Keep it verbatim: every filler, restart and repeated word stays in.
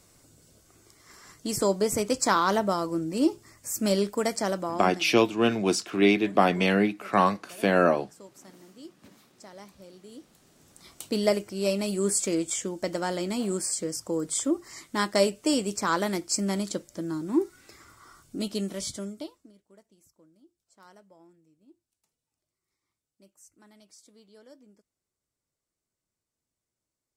ఈ soap base అయితే చాలా బాగుంది, స్మెల్ కూడా చాలా బాగుంది. By Children was created by Mary Kronk Farrow. Soaps అన్నది చాలా హెల్దీ, పిల్లలకి అయినా యూస్ చేయొచ్చు, పెద్దవాళ్ళైనా యూస్ చేసుకోవచ్చు. నాకైతే ఇది చాలా నచ్చిందని చెప్తున్నాను. మీకు ఇంట్రెస్ట్ ఉంటే మీరు కూడా తీసుకోండి, చాలా బాగుంది ఇది. నెక్స్ట్ మన నెక్స్ట్ వీడియోలో దీంతో